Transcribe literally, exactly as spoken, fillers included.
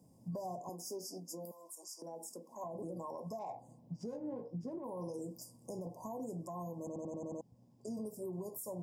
but I'm sure she drinks and she likes to party and all of that. Gen- generally, in the party environment, even if you're with someone